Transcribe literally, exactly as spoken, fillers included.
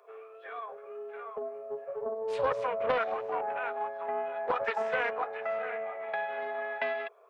soixante-neuf, what they say, what they say.